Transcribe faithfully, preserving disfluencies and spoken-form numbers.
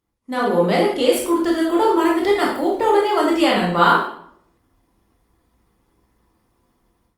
நான் உன் மேல கேஸ் கொடுத்தது கூட மறந்துட்டு நான் கூப்பிட்ட உடனே வந்துட்டியா நண்பா?